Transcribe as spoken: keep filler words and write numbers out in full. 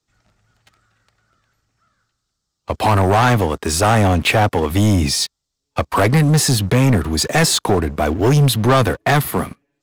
Upon arrival at the Zion Chapel of Ease, a pregnant Missus Baynard was escorted by William's brother, Ephraim,